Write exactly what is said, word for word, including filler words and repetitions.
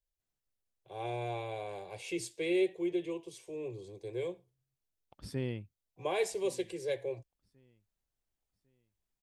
A, a X P cuida de outros fundos, entendeu? Sim. Mas se você quiser comprar